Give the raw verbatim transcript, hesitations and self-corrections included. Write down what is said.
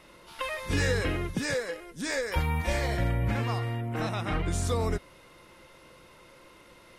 Yeah, yeah, yeah, yeah. Come on. It's on.